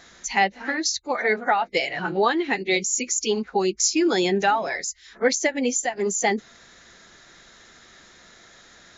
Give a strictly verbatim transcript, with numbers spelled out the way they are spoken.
had first quarter profit of one hundred sixteen point two million dollars, or seventy-seven cents